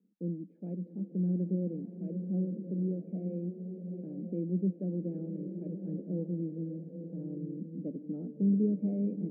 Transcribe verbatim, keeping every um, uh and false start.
when you try to talk them out of it and try to tell them it's going to be okay, um, they will just double down and try to find all the reasons um, that it's not going to be okay. And